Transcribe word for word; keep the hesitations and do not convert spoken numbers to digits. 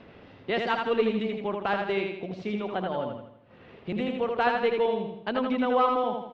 Yes, actually, hindi importante kung sino ka noon. Hindi importante kung anong ginawa mo